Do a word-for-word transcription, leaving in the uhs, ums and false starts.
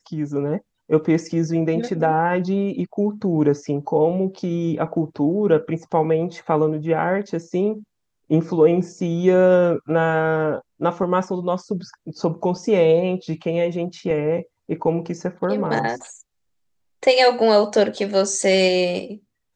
pesquiso, né? Eu pesquiso identidade uhum. e cultura, assim, como que a cultura, principalmente falando de arte, assim, influencia na, na formação do nosso sub, subconsciente, de quem a gente é e como que isso é formado. Mas tem algum autor que você